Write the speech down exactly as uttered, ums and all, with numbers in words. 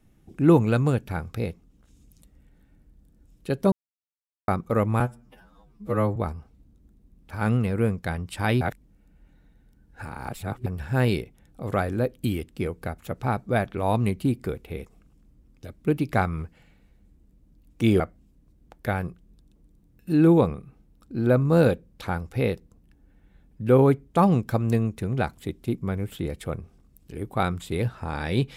ล่วงละเมิดทางเพศจะต้องความระมัดระวังทั้งในเรื่องการใช้หาทรัพย์ให้รายละเอียดเกี่ยวกับสภาพแวดล้อมในที่เกิดเหตุและพฤติกรรมเกี่ยวกับการล่วงละเมิดทางเพศโดยต้องคำนึงถึงหลักสิทธิมนุษยชนหรือความเสียหาย